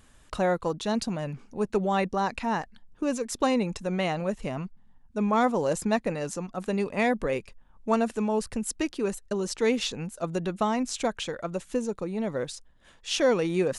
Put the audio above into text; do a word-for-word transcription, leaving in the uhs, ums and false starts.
clerical gentleman with the wide black hat, who is explaining to the man with him the marvelous mechanism of the new air brake, one of the most conspicuous illustrations of the divine structure of the physical universe. Surely you have